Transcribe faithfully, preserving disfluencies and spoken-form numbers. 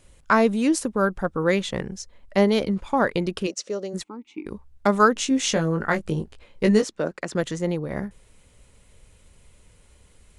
I've used the word preparations, and it in part indicates Fielding's virtue, a virtue shown, I think, in this book as much as anywhere.